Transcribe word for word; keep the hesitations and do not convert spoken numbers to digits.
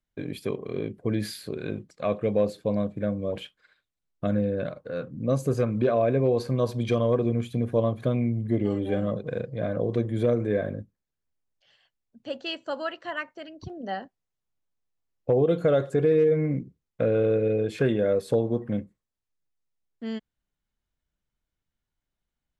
E, işte e, polis e, akrabası falan filan var. Hani e, nasıl desem bir aile babasının nasıl bir canavara dönüştüğünü falan filan görüyoruz Evet. yani. E, yani o da güzeldi yani. Peki favori karakterin kimdi? Favori karakterim e, şey ya Saul Goodman. Hmm.